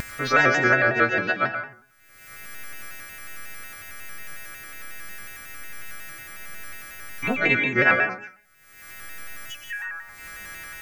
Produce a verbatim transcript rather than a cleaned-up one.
ممكن يكون بيلعب